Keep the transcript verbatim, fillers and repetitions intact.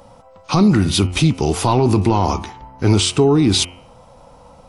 Hundreds of people follow the blog, and the story is